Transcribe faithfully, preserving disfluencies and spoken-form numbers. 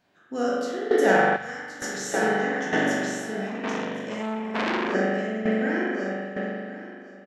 Well, it turns out plants are symmetric.